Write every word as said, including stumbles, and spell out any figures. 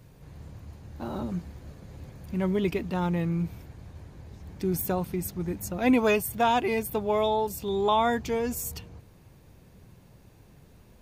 um, you know, really get down and do selfies with it. So anyways, that is the world's largest